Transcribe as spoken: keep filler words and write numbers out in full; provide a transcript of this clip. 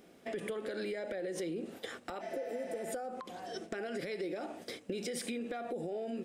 Install कर लिया पहले से ही, आपको एक ऐसा पैनल दिखाई देगा। नीचे स्क्रीन पे आपको होम,